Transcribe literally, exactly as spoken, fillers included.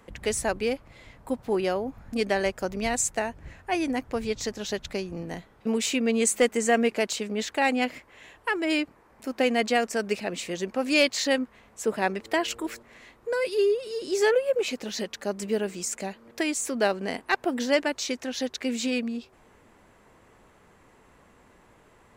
sobie kupują niedaleko od miasta, a jednak powietrze troszeczkę inne. Musimy niestety zamykać się w mieszkaniach, a my tutaj na działce oddychamy świeżym powietrzem, słuchamy ptaszków, no i, i izolujemy się troszeczkę od zbiorowiska. To jest cudowne, a pogrzebać się troszeczkę w ziemi.